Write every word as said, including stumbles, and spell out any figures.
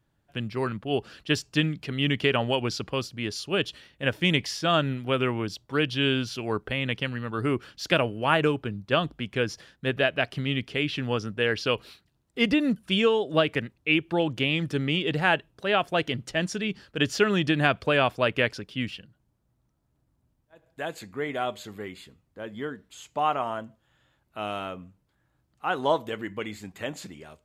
and Jordan Poole just didn't communicate on what was supposed to be a switch. And a Phoenix Sun, whether it was Bridges or Payne, I can't remember who, just got a wide open dunk because that, that, that communication wasn't there. So it didn't feel like an April game to me. It had playoff-like intensity, but it certainly didn't have playoff-like execution. That, that's a great observation. That you're spot on. Um, I loved everybody's intensity out